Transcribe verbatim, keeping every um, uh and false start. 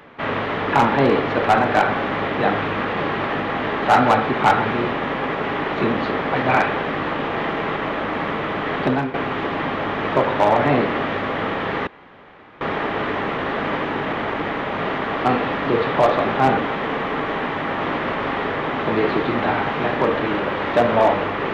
ทำให้สถานการณ์อย่างสามวันที่ผ่านมานี้สิ้นสุดไปได้ฉะนั้นก็ขอให้โดยเฉพาะสองท่านพลเอกสุจินดาและพลตรีจำลอง